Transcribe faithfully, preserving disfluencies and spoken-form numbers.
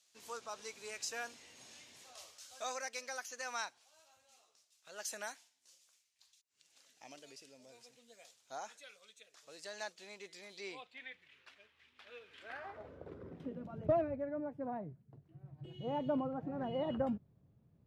ফুল public reaction ও ওরা কেঙ্কা লাগছে দে আমাক ভাল লাগছে না আমারটা বেশি লম্বা হয়েছে হ্যাঁ হলিচল না ট্রিনিটি ট্রিনিটি ও ট্রিনিটি ভাই ভাই কিরকম লাগছে ভাই একদম মজা লাগছে না একদম